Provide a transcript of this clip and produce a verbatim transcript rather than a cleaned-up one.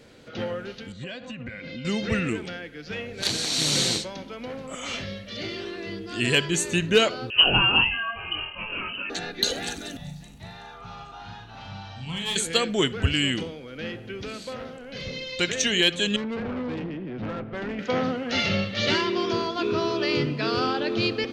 Я тебя люблю. Я без тебя... Ну я и с тобой блюю. Так чё, я тебя не...